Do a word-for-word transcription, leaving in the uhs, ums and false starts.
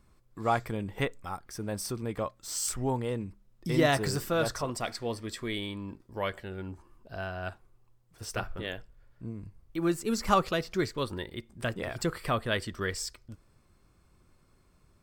Raikkonen hit Max and then suddenly got swung in. Yeah, because the first Vettel. contact was between Raikkonen and uh, Verstappen. Yeah, mm. it was it was a calculated risk, wasn't it? it that, yeah. He took a calculated risk.